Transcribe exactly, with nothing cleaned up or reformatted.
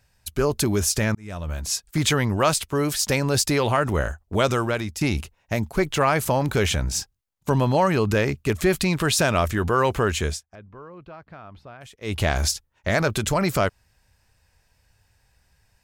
It's built to withstand the elements, featuring rust-proof stainless steel hardware, weather-ready teak, and quick-dry foam cushions. For Memorial Day, get fifteen percent off your Burrow purchase at burrow dot com slash A cast and up to twenty-five percent